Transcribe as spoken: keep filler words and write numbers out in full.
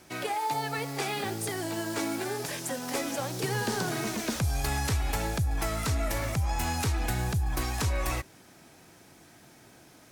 Everything I do depends on you.